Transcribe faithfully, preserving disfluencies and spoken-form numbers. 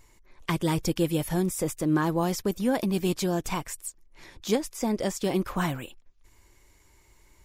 I'd like to give your phone system my voice with your individual texts. Just send us your inquiry.